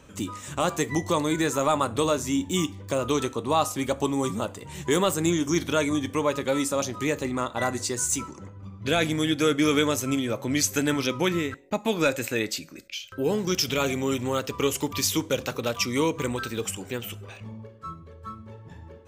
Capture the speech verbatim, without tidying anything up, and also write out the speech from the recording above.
Atek bukvalno ide za vama, dolazi i kada dođe kod vas vi ga ponovo imate. Veoma zanimljiv glitch, dragi ljudi, probajte ga vi sa vašim prijateljima, radit će sigurno. Dragi moji ljudi, ovo je bilo veoma zanimljivo, ako mislite da ne može bolje, pa pogledajte sljedeći glitch. U ovom glitchu, dragi moji ljudi, morate prvo skupiti super, tako da ću i ovo premotati dok skupljam super.